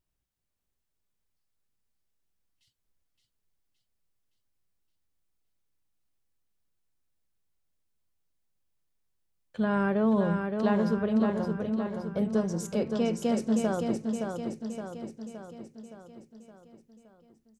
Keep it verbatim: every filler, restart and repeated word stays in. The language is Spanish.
Claro, claro, súper importante. Súper importante. Entonces, ¿qué, qué, qué has pensado? ¿Qué has pensado? ¿Qué has pensado? ¿Qué has pensado?